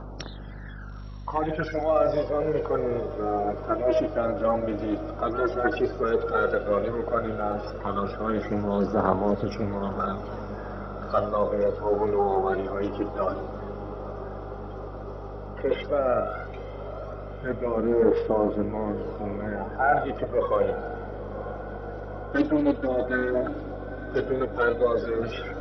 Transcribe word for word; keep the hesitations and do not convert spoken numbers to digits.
کاری که شما عزیزان میکنید و تلاشی که انجام میدید قبل از هر چیز باید قدردانی بکنید از تلاش‌های شما، زحمات شما و خلاقیت‌ها و نوآوری‌هایی که دارید. کشور، اداره، سازمان، خونه، هر که بخواید بدون داده، بدون پردازش